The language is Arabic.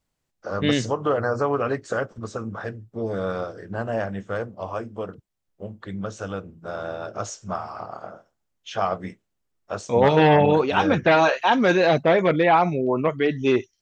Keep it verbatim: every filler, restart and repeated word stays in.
آه، بس امم. برضو يعني ازود عليك ساعات مثلا بحب آه، ان انا يعني فاهم اهايبر. ممكن مثلا آه، اسمع شعبي، اسمع عمرو اوه يا عم انت، دياب. يا عم ده- انت هايبر ليه يا عم ونروح بعيد ليه؟